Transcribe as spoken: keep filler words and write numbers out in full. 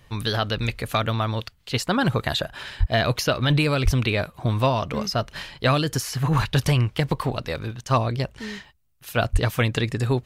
vi hade mycket fördomar mot kristna människor kanske eh, också. Men det var liksom det hon var då. Mm. Så att jag har lite svårt att tänka på K D överhuvudtaget. Mm. För att jag får inte riktigt ihop